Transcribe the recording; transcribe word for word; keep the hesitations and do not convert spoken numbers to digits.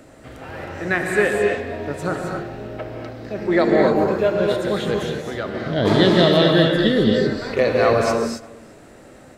And that's it. That's us. We got more. We got more. Yeah, you guys got a lot of great cues. Okay, now let's